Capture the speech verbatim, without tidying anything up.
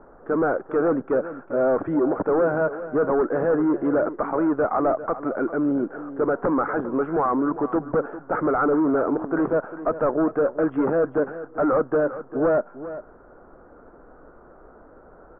كما كذلك في محتواها يدعو الأهالي إلى التحريض على قتل الأمنيين. كما تم حجز مجموعة من الكتب تحمل عناوين مختلفة: الطاغوت، الجهاد، العدة و